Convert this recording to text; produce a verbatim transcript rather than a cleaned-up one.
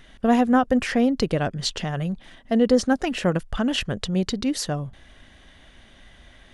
But I have not been trained to get up, Miss Channing, and it is nothing short of punishment to me to do so."